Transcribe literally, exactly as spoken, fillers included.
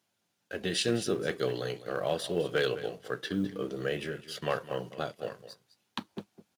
Editions of Echolink are also available for two of the major smartphone platforms.